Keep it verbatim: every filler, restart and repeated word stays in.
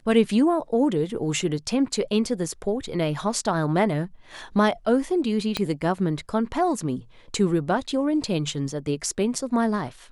But if you are ordered or should attempt to enter this port in a hostile manner, my oath and duty to the government compels me to rebut your intentions at the expense of my life.